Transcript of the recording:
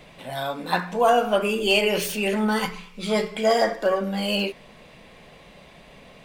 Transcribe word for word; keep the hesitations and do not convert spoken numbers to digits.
Ma poivrière firme, je clôt mais